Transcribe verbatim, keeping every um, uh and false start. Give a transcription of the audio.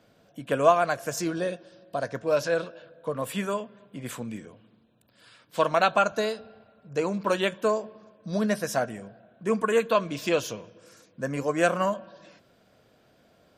y que lo hagan accesible para que pueda ser conocido y difundido. Formará parte de un proyecto muy necesario, de un proyecto ambicioso de mi Gobierno